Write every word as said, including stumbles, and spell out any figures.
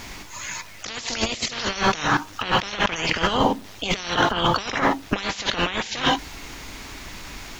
Tres ministres de matar el pare predicador i del cor, mestre que mestre,